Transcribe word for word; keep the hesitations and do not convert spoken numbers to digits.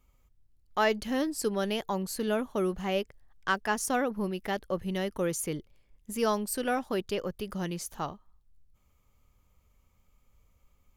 অধ্যয়ন সুমনে অংশুলৰ সৰু ভায়েক আকাশৰ ভূমিকাত অভিনয় কৰিছিল, যি অংশুলৰ সৈতে অতি ঘনিষ্ঠ।